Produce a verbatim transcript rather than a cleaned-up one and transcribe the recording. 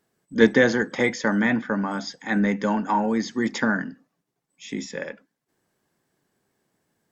"The desert takes our men from us, and they don't always return," she said.